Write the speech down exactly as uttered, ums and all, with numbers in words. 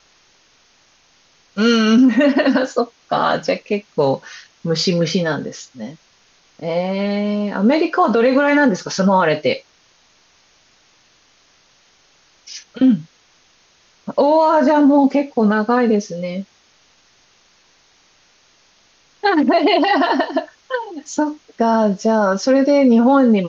うん、そっか。じゃあ結構、ムシムシなんですね。えー、アメリカはどれぐらいなんですか、住まわれて。うん。おー、じゃあもう結構長いですね。そっか。じゃあ、それで日本に